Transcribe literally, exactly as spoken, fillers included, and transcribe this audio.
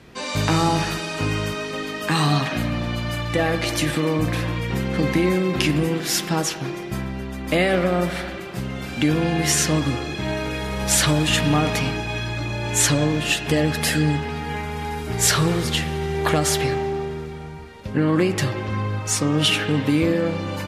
Ah, dag du fod, for bio gibus pasma. Erof, du sogu, Soch Marti, Soch Derek Tu, Soch Crossbill, Lorito, Soch Rubio.